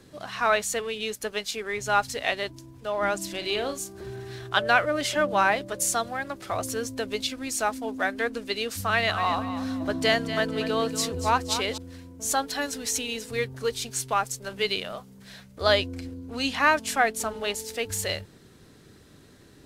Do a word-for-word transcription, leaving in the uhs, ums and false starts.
how I said we use DaVinci Resolve to edit Nora's videos. I'm not really sure why, but somewhere in the process, DaVinci Resolve will render the video fine and all, but then when we go to watch it, sometimes we see these weird glitching spots in the video. Like, we have tried some ways to fix it.